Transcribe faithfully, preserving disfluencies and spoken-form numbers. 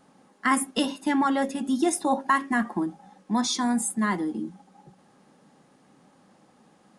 از احتمالات دیگه صحبت نکن، ما شانس نداریم.